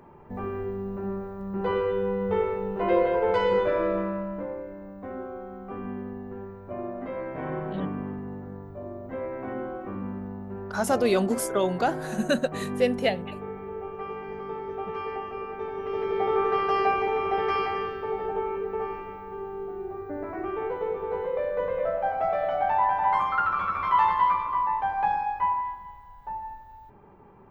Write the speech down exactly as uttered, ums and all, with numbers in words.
음. 가사도 영국스러운가? 센티한 게?